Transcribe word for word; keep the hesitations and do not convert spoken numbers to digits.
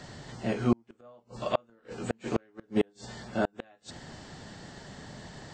uh, who develop other ventricular arrhythmias uh, that